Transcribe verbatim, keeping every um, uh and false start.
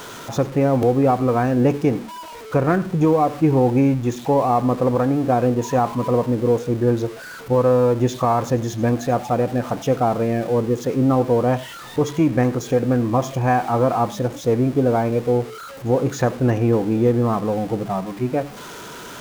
सकते हैं वो भी आप लगाएं। लेकिन करंट जो आपकी होगी, जिसको आप मतलब रनिंग कर रहे हैं, जैसे आप मतलब अपनी ग्रोसरी बिल्स और जिस कार से जिस बैंक से आप सारे अपने खर्चे कर रहे हैं और जैसे इन आउट हो रहा है, उसकी बैंक स्टेटमेंट मस्ट है। अगर आप सिर्फ सेविंग की लगाएंगे तो वो एक्सेप्ट नहीं होगी, ये भी मैं आप लोगों को बता दूं, ठीक है।